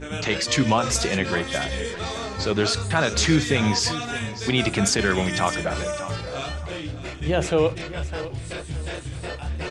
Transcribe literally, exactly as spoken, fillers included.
It takes two months to integrate that. So there's kind of two things we need to consider when we talk about it. Yeah, so